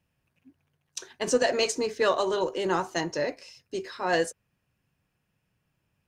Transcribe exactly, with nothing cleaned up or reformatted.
And so that makes me feel a little inauthentic because